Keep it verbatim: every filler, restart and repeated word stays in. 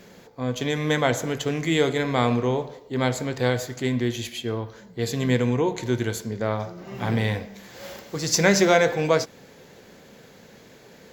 어, 주님의 말씀을 존귀히 여기는 마음으로 이 말씀을 대할 수 있게 인도해 주십시오. 예수님의 이름으로 기도드렸습니다. 아멘. 혹시 지난 시간에 공부하신